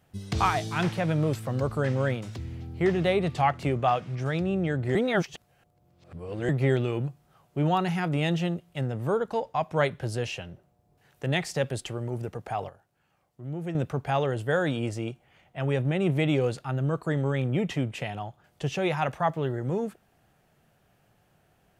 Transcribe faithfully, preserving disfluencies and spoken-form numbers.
Hi, I'm Kevin Moose from Mercury Marine, here today to talk to you about draining your gear, your gear lube. We want to have the engine in the vertical upright position. The next step is to remove the propeller. Removing the propeller is very easy, and we have many videos on the Mercury Marine YouTube channel to show you how to properly remove